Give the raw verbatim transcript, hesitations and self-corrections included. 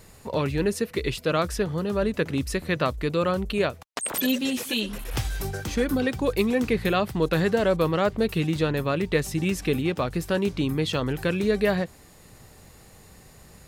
और यूनिसेफ के इश्तराक से होने वाली तकरीब से खिताब के दौरान किया। B B C Shoaib Malik को इंग्लैंड के खिलाफ मुत्तहिदा अरब अमारात में खेली जाने वाली टेस्ट सीरीज के लिए पाकिस्तानी टीम में शामिल कर लिया गया है।